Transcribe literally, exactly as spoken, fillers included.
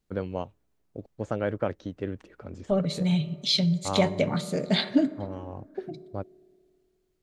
でもまあ、お子さんがいるから聞いてるっていう感じですそうですかね。ね。一緒に付き合ってあます。あ、ああ、まあ、